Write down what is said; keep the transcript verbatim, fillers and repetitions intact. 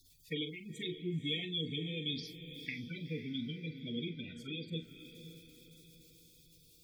Celebramos el cumpleaños de uno de mis cantantes, de mis bandas favoritas. Hoy es el